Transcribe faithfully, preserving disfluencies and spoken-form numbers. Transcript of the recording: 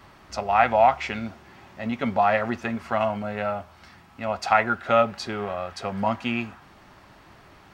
it's a live auction, and you can buy everything from a uh, you know a tiger cub to uh, to a monkey.